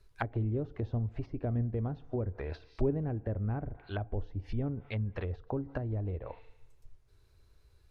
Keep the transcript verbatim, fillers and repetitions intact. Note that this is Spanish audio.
Aquellos que son físicamente más fuertes pueden alternar la posición entre escolta y alero.